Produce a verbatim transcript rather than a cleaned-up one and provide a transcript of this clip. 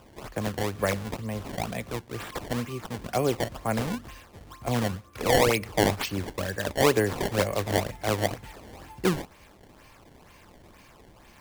gonna go right into my stomach with this ten piece. Oh, is that funny? Oh, and a big whole cheeseburger. Oh, there's two. Okay, okay. Ooh.